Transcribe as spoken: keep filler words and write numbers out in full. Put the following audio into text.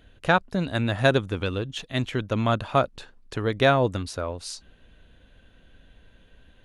Captain and the head of the village entered the mud hut to regale themselves.